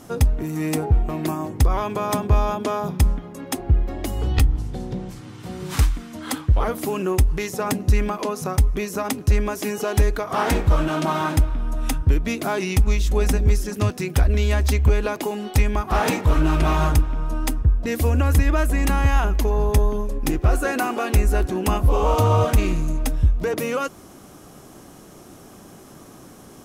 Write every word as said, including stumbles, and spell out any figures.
Yeah, I'm out. Bam, bam, bam, bam. Wife who no Byzantima osa Byzantima since I like a icon man. Baby I wish was a missus nothing kania chikwela kumtima icon man. Nifuno ziba zina yako nipase namba niza tuma phone. Baby what